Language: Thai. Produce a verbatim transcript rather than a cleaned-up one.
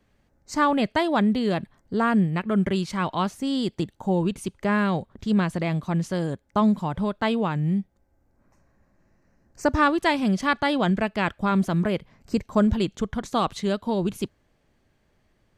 ชาวเน็ตไต้หวันเดือดลั่นนักดนตรีชาวออสซี่ติดโควิด สิบเก้า ที่มาแสดงคอนเสิร์ตต้องขอโทษไต้หวันสภาวิจัยแห่งชาติไต้หวันประกาศความสำเร็จคิดค้นผลิตชุดทดสอบเชื้อโควิด สิบเก้า